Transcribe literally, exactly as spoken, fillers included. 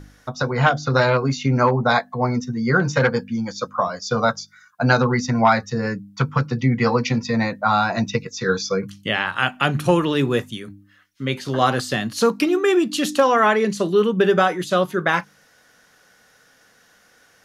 that we have, so that at least you know that going into the year instead of it being a surprise. So that's another reason why to to put the due diligence in it uh, and take it seriously. Yeah, I, I'm totally with you. Makes a lot of sense. So can you maybe just tell our audience a little bit about yourself, your background?